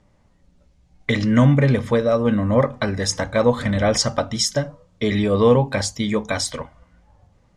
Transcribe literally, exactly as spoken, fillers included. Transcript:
El nombre le fue dado en honor al destacado general zapatista Heliodoro Castillo Castro.